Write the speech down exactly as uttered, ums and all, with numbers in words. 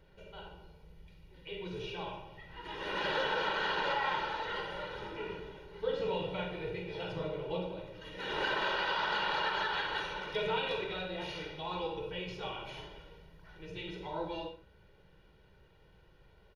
It was a shock. First of all, the fact that they think that that's what I'm going to look like. Because I know the guy that actually modeled the face on, and his name is Arwell